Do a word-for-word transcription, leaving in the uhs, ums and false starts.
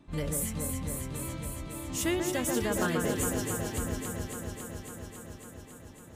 Schön, dass du dabei bist.